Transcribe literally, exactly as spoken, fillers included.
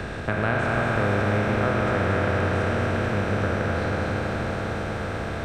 At last, one day,